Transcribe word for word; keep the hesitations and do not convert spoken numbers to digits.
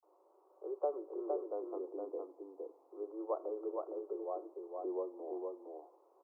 Every time we see them done something that really what they what they want, they want, they want more, they want more.